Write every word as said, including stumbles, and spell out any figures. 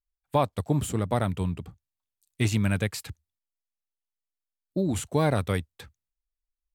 vaata, kumb sulle parem tundub. Esimene tekst. Uus koeratoit.